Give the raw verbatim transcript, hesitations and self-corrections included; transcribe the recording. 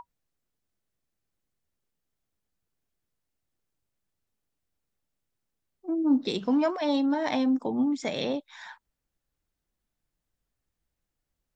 Ừ, chị cũng giống em á, em cũng sẽ